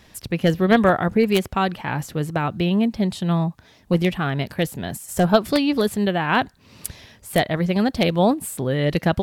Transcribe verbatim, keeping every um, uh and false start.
because remember, our previous podcast was about being intentional with your time at Christmas. So hopefully you've listened to that, set everything on the table, slid a couple